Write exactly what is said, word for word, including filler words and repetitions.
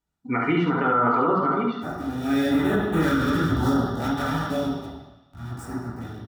مفيش مت... خلاص مفيش. يعني